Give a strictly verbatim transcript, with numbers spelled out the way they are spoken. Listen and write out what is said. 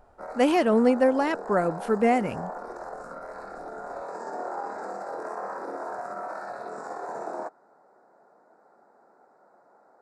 They had only their lap robe for bedding.